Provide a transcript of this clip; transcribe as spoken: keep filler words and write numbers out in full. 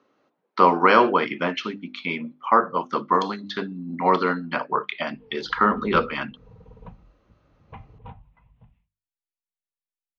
The railway eventually became part of the Burlington Northern Network and is currently abandoned.